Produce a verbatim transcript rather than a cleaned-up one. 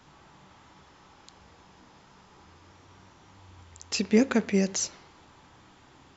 тебе капец